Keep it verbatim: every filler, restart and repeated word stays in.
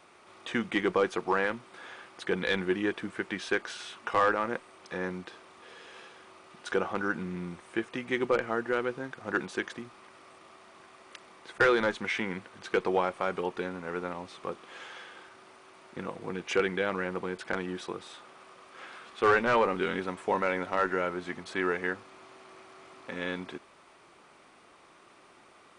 two gigabytes of RAM. It's got an NVIDIA two fifty-six card on it, and it's got a one hundred fifty gigabyte hard drive, I think, one hundred sixty. It's a fairly nice machine. It's got the Wi-Fi built in and everything else, but you know, when it's shutting down randomly, it's kind of useless. So right now what I'm doing is I'm formatting the hard drive, as you can see right here, and